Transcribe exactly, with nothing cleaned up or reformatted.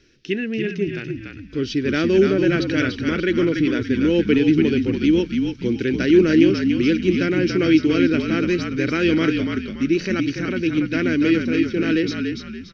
¿Quién es Miguel Quintana? Considerado una de las caras más reconocidas del nuevo periodismo deportivo, con treinta y un años, Miguel Quintana es un habitual en las tardes de Radio Marca. Dirige la pizarra de Quintana en medios tradicionales